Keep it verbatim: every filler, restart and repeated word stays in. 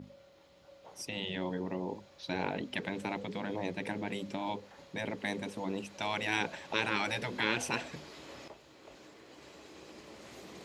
Sí, obvio, bro. O sea, hay que pensar a futuro. Imagínate que Alvarito de repente sube una historia al lado de tu casa.